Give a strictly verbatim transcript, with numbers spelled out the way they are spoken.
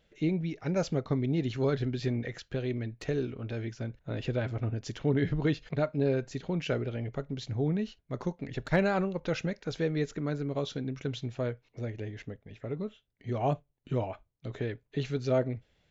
irgendwie anders mal kombiniert. Ich wollte ein bisschen experimentell unterwegs sein. Ich hatte einfach noch eine Zitrone übrig und habe eine Zitronenscheibe da reingepackt, ein bisschen Honig. Mal gucken. Ich habe keine Ahnung, ob das schmeckt. Das werden wir jetzt gemeinsam herausfinden. Im schlimmsten Fall sage ich gleich, es schmeckt nicht. Warte kurz. Ja, ja, okay. Ich würde sagen,